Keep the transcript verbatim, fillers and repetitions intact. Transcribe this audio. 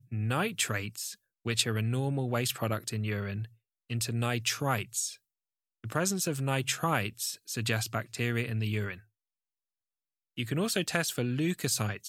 nitrates, which are a normal waste product in urine, into nitrites. The presence of nitrites suggests bacteria in the urine. You can also test for leukocytes,